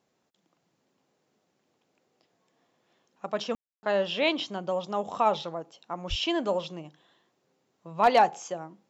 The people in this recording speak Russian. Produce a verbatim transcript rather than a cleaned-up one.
а почему такая женщина должна ухаживать а мужчины должны валяться